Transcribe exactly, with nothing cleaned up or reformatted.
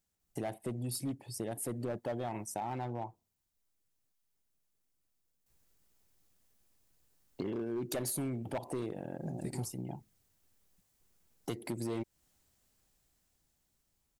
C'est la fête du slip, c'est la fête de la taverne, ça n'a rien à voir. Et le caleçon que vous portez, euh, monseigneur. Peut-être que vous avez...